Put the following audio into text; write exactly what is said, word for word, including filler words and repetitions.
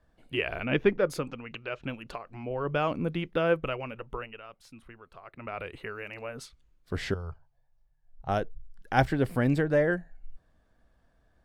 Yeah, and I think that's something we could definitely talk more about in the deep dive, but I wanted to bring it up since we were talking about it here anyways. For sure. Uh, after the friends are there,